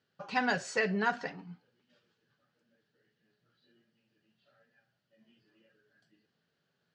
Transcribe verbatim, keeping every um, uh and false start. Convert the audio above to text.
Kenneth said nothing.